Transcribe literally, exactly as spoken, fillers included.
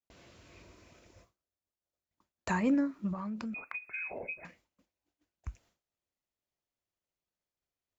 Тайна Ванден.